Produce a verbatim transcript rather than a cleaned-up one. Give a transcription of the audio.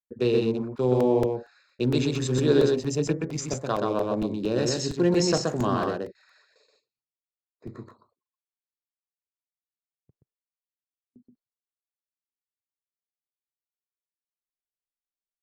Beh, molto e invece in questo periodo se ti sei sempre distaccato dalla famiglia, adesso sei pure messa a fumare.